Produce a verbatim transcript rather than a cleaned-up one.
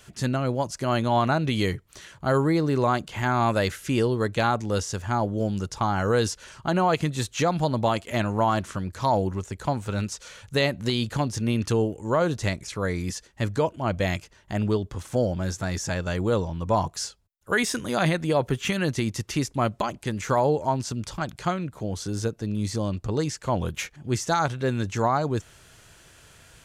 to know what's going on under you. I really like how they feel regardless of how warm the tyre is. I know I can just jump on the bike and ride from cold with the confidence that the Continental Road Attack threes have got my back and will perform as they say they will on the box. Recently, I had the opportunity to test my bike control on some tight cone courses at the New Zealand Police College. We started in the dry with